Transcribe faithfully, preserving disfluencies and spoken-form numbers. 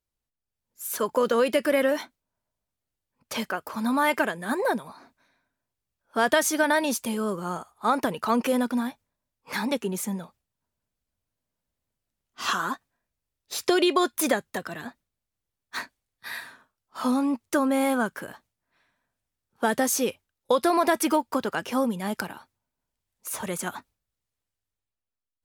そこどいてくれる？てかこの前から何なの？私が何してようがあんたに関係なくない？なんで気にすんの？は？一人ぼっちだったから？ほんと迷惑。私お友達ごっことか興味ないから。それじゃ。